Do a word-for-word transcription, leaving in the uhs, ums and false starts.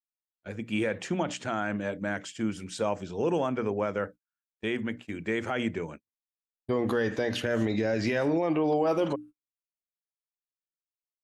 I think he had too much time at Max twos himself. He's a little under the weather. Dave McHugh. Dave, how you doing? Doing great. Thanks for having me, guys. Yeah, a little under the weather, but